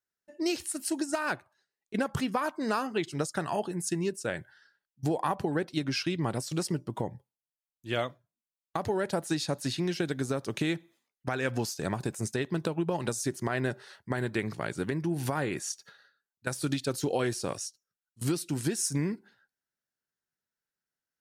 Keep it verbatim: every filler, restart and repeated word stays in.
nichts dazu gesagt. In einer privaten Nachricht, und das kann auch inszeniert sein, wo ApoRed ihr geschrieben hat. Hast du das mitbekommen? Ja. ApoRed hat sich, hat sich hingestellt und gesagt, okay, weil er wusste, er macht jetzt ein Statement darüber und das ist jetzt meine, meine Denkweise. Wenn du weißt, dass du dich dazu äußerst, wirst du wissen,